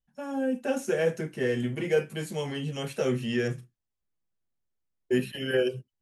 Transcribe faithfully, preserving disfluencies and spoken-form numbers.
Ai, tá certo, Kelly. Obrigado por esse momento de nostalgia. Deixa eu ver.